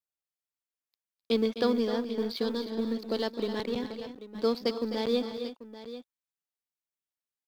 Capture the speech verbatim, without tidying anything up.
En esta unidad funcionan una escuela primaria, dos secundarias